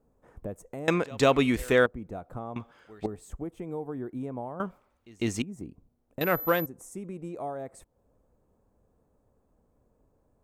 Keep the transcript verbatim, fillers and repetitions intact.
That's m w therapy dot com, where switching over your E M R is easy. And our friends at C B D R X